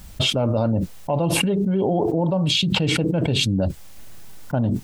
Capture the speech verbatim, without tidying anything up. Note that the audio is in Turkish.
başlarda hani adam sürekli o oradan bir şey keşfetme peşinde. Hani